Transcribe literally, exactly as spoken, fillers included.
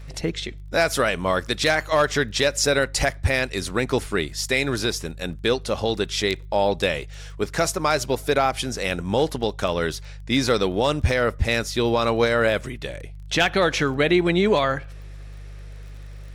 it takes you. That's right, Mark. The Jack Archer Jet Setter Tech Pant is wrinkle-free, stain-resistant, and built to hold its shape all day. With customizable fit options and multiple colors, these are the one pair of pants you'll want to wear every day. Jack Archer, ready when you are.